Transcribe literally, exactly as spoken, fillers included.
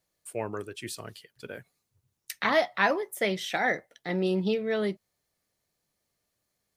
performer that you saw in camp today? I, I would say Sharp. I mean, he really